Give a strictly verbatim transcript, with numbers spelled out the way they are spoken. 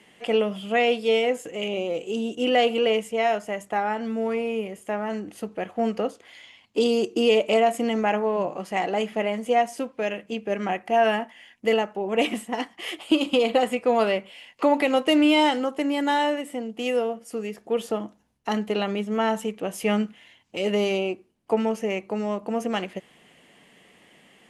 que los reyes eh, y, y la iglesia, o sea, estaban muy, estaban súper juntos y, y era, sin embargo, o sea, la diferencia súper hipermarcada de la pobreza y era así como de, como que no tenía, no tenía nada de sentido su discurso ante la misma situación eh, de cómo se, cómo, cómo se manifestaba.